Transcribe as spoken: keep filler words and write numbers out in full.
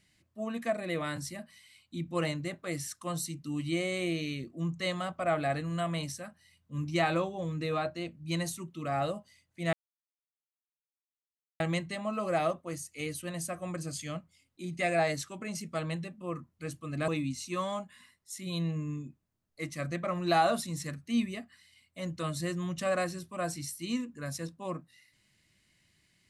Pública relevancia y por ende pues constituye un tema para hablar en una mesa, un diálogo, un debate bien estructurado. Finalmente hemos logrado pues eso en esta conversación y te agradezco principalmente por responder la división sin echarte para un lado, sin ser tibia. Entonces muchas gracias por asistir, gracias por